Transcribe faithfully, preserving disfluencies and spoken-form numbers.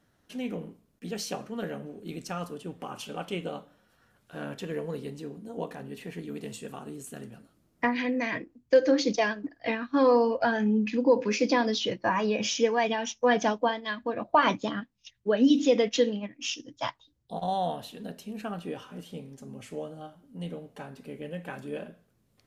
是那种比较小众的人物，一个家族就把持了这个呃这个人物的研究，那我感觉确实有一点学阀的意思在里面了。啊，还蛮都都是这样的。然后，嗯，如果不是这样的学阀，也是外交外交官呐、或者画家、文艺界的知名人士的家庭。哦，是，那听上去还挺怎么说呢？那种感觉给人的感觉